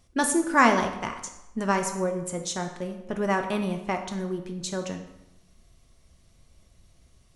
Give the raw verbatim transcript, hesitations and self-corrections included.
"Mustn't cry like that," the Vice Warden said sharply, but without any effect on the weeping children.